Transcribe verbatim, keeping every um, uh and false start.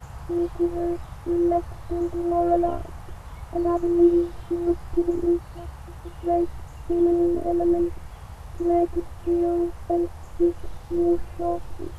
Make it feel and keep you short.